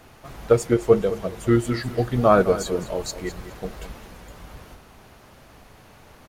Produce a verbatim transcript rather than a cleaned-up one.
dass wir von der französischen Originalversion ausgehen.